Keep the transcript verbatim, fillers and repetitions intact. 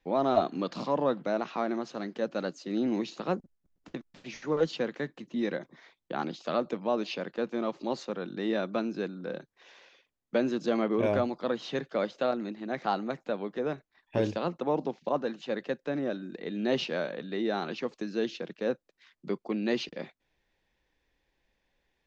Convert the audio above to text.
وانا متخرج بقالي حوالي مثلا كده ثلاث سنين، واشتغلت في شوية شركات كتيرة. يعني اشتغلت في بعض الشركات هنا في مصر، اللي هي بنزل بنزل زي ما بيقولوا كده اه. مقر الشركة، واشتغل من هناك على المكتب وكده. حلو. واشتغلت برضه في بعض الشركات تانية ال- الناشئة، اللي هي أنا شفت ازاي الشركات بتكون ناشئة.